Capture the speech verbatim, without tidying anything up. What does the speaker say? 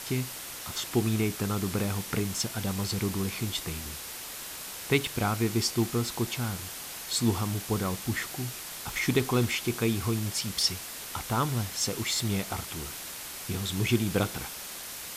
a vzpomínejte na dobrého prince Adama z rodu Lichtenštejnů. Teď právě vystoupil z kočáru, sluha mu podal pušku a všude kolem štěkají honící psi. A támhle se už směje Artur, jeho zmožilý bratr.